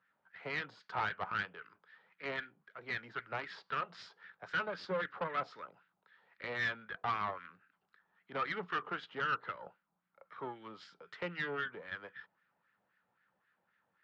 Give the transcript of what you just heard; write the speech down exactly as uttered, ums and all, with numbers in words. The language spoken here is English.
hands tied behind him. And again, these are nice stunts. That's not necessarily pro wrestling. And, um, you know, even for Chris Jericho, who was tenured and